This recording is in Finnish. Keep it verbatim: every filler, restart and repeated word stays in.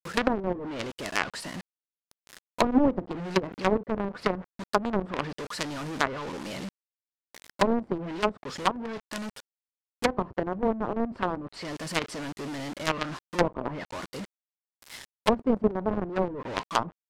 hyvän joulumielikkeräykseen. On muitakin hyviä joulukeräyksiä, mutta minun suositukseni on hyvä joulumieli. Olen siihen joskus lahjoittanut ja kahtena vuonna olen saanut sieltä seitsemänkymmenen euron ruokalahjakortin. Ostin sillä vähän jouluruokaa,